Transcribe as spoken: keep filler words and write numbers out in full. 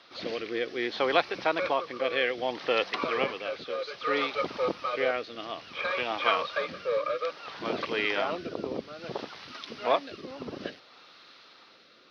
So what did we, we so we left at ten o'clock and got here at one thirty, so we're over there, so it's three three hours and a half, three and a half hours. Mostly um, what?